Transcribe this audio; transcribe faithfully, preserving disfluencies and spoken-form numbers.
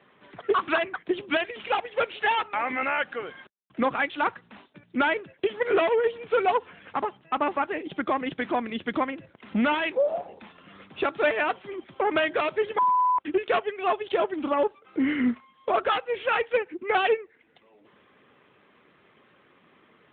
Ich blende, ich blende, ich glaube, ich würde sterben. Armenakel. Noch ein Schlag. Nein, ich bin low, ich bin so low. Aber, aber warte, ich bekomme, ich bekomme ihn, ich bekomme ihn. Nein. Ich habe zwei Herzen. Oh mein Gott, ich ich geh auf ihn drauf, ich geh auf ihn drauf. Oh Gott, die Scheiße. Nein.